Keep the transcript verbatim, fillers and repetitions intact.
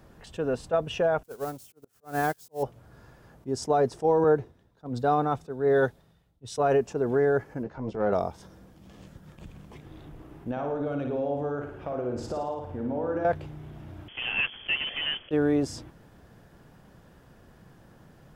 Next to the stub shaft that runs through the front axle, it slides forward, comes down off the rear, you slide it to the rear, and it comes right off. Now we're going to go over how to install your mower deck. Series